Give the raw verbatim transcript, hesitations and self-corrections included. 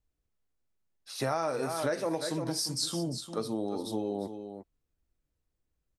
Ja, äh, vielleicht auch noch so ein bisschen zu, also so